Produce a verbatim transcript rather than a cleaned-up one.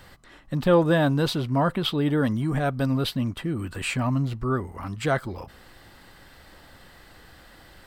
Until then, this is Marcus Leader, and you have been listening to The Shaman's Brew on Jackalope.